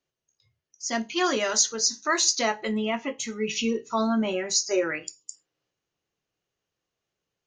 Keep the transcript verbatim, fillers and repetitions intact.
Zampelios was the first step in the effort to refute Ptolemaios' theory.